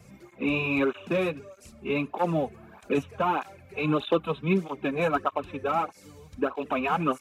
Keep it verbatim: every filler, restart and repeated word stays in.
en el ser y en cómo está en nosotros mismos tener la capacidad de acompañarnos